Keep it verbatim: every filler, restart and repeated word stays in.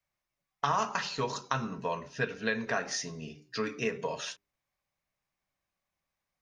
A allwch anfon ffurflen gais i mi drwy e-bost?